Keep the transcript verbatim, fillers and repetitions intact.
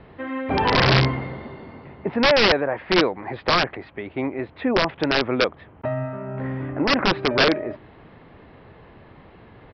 It's an area that I feel, historically speaking, is too often overlooked. And right across the road is